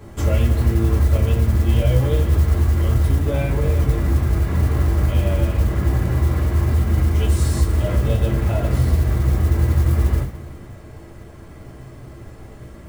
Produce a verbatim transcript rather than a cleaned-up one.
trying to come in the highway, onto the highway, I mean, uh, just uh, let them pass.